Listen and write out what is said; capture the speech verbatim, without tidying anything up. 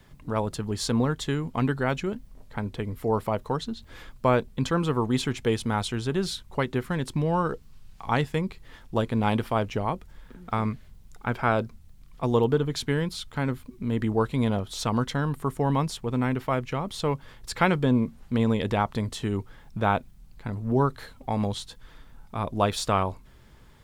relatively similar to undergraduate, kind of taking four or five courses. But in terms of a research-based master's, it is quite different. It's more, I think, like a nine to five job. Um, I've had a little bit of experience kind of maybe working in a summer term for four months with a nine to five job. So it's kind of been mainly adapting to that kind of work, almost uh, lifestyle.